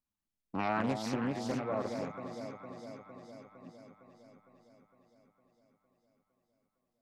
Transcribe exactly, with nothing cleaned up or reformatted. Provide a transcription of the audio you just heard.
آه نفسي نفسي انا بعرف.